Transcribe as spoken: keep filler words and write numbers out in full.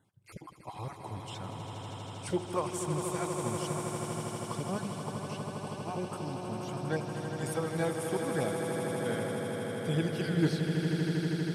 Çok ağır konuşan, çok da aslında sert konuşan, kolay konuşan, kolay akıllı konuşan ve insanın nerede olur ya, e, tehlikeli bir